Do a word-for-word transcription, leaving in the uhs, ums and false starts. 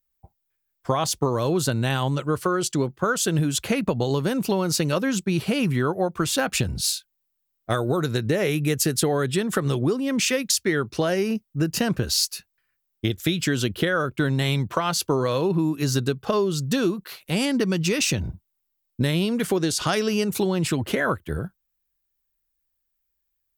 Prospero is a noun that refers to a person who's capable of influencing others' behavior or perceptions. Our word of the day gets its origin from the William Shakespeare play, The Tempest. It features a character named Prospero who is a deposed duke and a magician. Named for this highly influential character,